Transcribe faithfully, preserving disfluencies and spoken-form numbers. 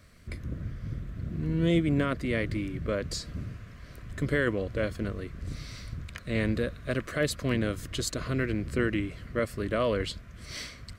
maybe not the I D, but comparable, definitely. And at a price point of just one hundred thirty roughly dollars,